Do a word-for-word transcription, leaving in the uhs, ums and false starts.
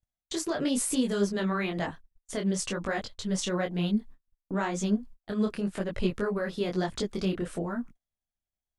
"Just let me see those memoranda," said Mister Brett to Mister Redmain, rising and looking for the paper where he had left it the day before.